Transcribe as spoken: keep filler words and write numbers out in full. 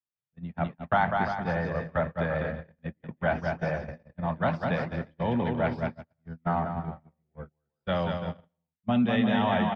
Then you have a practice day or a prep day, maybe a rest day. And on rest day, you're totally resting. You're not doing work. So Monday now, I